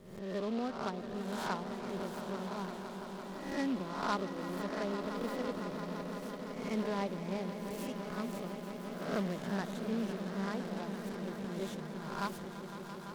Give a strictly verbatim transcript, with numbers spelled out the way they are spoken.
a little more frightened than the thought of his poor heart. And Bill probably was afraid that he could have been, and driving in a big council, from which much news was night of his condition in the hospital.